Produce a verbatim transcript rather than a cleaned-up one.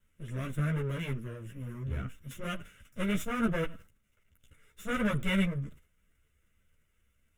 There's a lot of time and money involved, you know. Yeah. It's not, and it's not about, it's not about getting